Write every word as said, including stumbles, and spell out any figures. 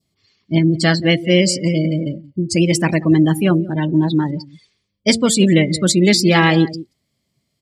eh, muchas veces eh, seguir esta recomendación para algunas madres. Es posible, es posible si hay